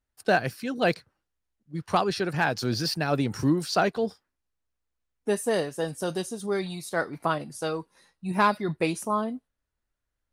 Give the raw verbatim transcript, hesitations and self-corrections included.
that I feel like we probably should have had. So is this now the improved cycle? This is. And so this is where you start refining. So you have your baseline,